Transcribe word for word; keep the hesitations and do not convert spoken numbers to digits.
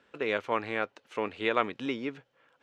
erfarenhet från hela mitt liv